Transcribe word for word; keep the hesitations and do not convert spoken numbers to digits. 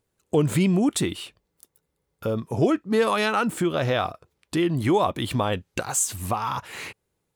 Und wie mutig. Ähm, holt mir euren Anführer her, den Joab, ich meine, das war...